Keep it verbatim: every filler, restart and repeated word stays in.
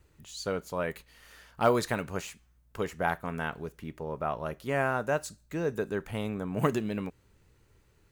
So it's like, I always kind of push push back on that with people about like, yeah, that's good that they're paying them more than minimum.